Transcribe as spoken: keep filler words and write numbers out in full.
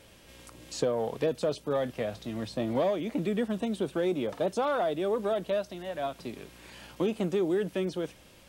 So that's us broadcasting. We're saying, well, you can do different things with radio. That's our idea. We're broadcasting that out to you. We can do weird things with